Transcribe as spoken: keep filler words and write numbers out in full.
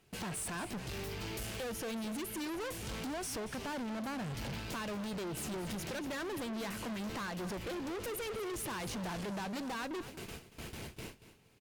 Passado? Eu sou Inês Silva e eu sou Catarina Barata. Para ouvir esse e outros programas, enviar comentários ou perguntas, entre no site w w w